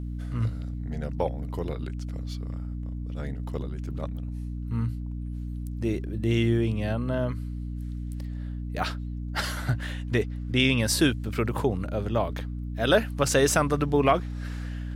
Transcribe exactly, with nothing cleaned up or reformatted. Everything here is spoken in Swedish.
Mm. Mina barn kollar lite på, så jag var där inne och kollar lite ibland med dem. Mm. Det, det är ju ingen ja det, det är ju ingen superproduktion överlag. Eller? Vad säger sändande bolag?